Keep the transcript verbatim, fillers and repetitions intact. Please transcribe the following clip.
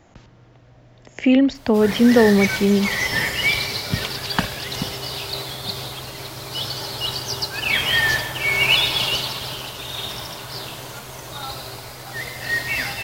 фильм сто один далматинец.